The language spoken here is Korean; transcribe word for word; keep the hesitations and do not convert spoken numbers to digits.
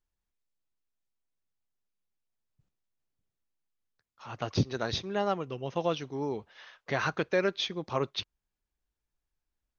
아, 나 진짜 난 심란함을 넘어서가지고 그냥 학교 때려치고 바로